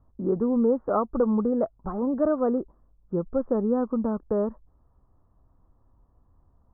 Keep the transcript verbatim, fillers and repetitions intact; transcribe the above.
எதுவுமே சாப்பிட முடியல, பயங்கர வலி. எப்ப சரியாகும் டாக்டர்?